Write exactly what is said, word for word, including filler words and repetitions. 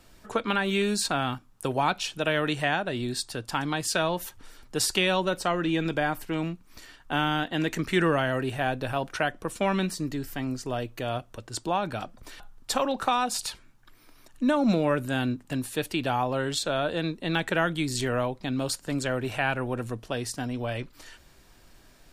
Equipment I use, uh, the watch that I already had, I used to time myself, the scale that's already in the bathroom, uh, and the computer I already had to help track performance and do things like uh, put this blog up. Total cost, no more than, than fifty dollars, uh, and, and I could argue zero, and most of the things I already had or would have replaced anyway.